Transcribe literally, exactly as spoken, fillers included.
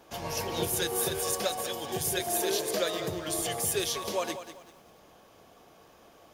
Toujours au sept sept six quatre zéro du sexe, jusqu'à Yego le succès, je crois les